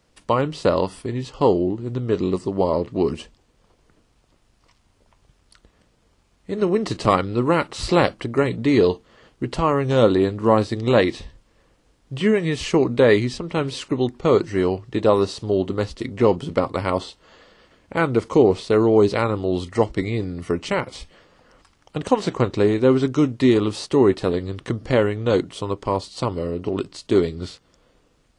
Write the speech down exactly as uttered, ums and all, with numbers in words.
by himself in his hole in the middle of the wild wood. In the winter-time the rat slept a great deal, retiring early and rising late. During his short day he sometimes scribbled poetry or did other small domestic jobs about the house, and, of course, there were always animals dropping in for a chat, and consequently there was a good deal of story-telling and comparing notes on the past summer and all its doings.